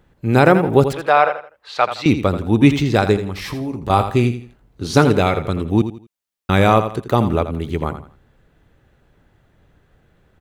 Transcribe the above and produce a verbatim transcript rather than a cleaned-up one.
نرم ؤتھرٕ دار سبزی بند گوبی چھِ زیادٕ مشہوٗر باقٕے زنٛگہٕ دار بند گوبی نایاب تہٕ کم لبنہٕ یِوان۔